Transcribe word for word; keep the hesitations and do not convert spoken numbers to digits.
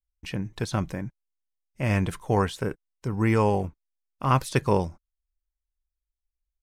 attention to something. And of course, the, the real obstacle